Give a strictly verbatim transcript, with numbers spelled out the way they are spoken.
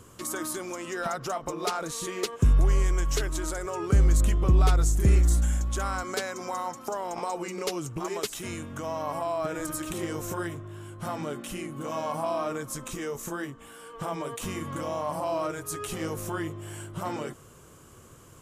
Sex in one year, I drop a lot of shit. We in the trenches, ain't no limits, keep a lot of sticks. Giant Madden where I'm from, all we know is blitz. I'ma keep going hard and to kill free. I'ma keep going hard and to kill free. I'ma keep going hard and to kill free. I'ma